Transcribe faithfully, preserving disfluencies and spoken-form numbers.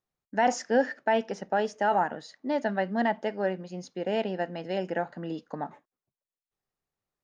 Värske õhk, päikesepaiste, avarus - need on vaid mõned tegurid, mis inspireerivad meid veelgi rohkem liikuma.